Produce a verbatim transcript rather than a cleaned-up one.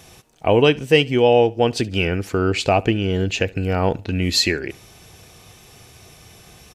I would like to thank you all once again for stopping in and checking out the new series.